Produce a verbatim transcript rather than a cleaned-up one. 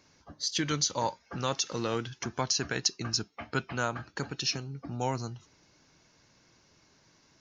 Students are not allowed to participate in the Putnam competition more than